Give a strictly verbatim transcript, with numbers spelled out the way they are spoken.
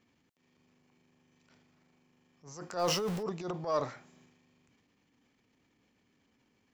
закажи бургер бар